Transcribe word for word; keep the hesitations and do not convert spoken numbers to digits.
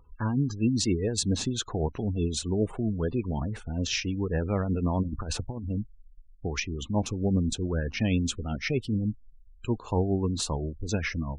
And these years Missus Caudle, his lawful wedded wife, as she would ever and anon impress upon him, for she was not a woman to wear chains without shaking them, took whole and sole possession of.